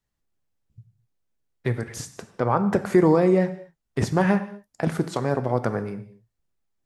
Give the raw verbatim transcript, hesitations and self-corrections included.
ايفرست. طب عندك في رواية اسمها ألف وتسعمية وأربعة وثمانين.